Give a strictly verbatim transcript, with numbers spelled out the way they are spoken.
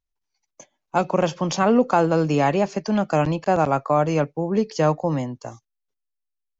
El corresponsal local del diari ha fet una crònica de l'acord i el públic ja ho comenta.